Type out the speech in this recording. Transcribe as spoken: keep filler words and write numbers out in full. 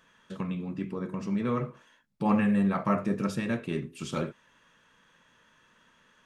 con ningún tipo de consumidor, ponen en la parte trasera que sus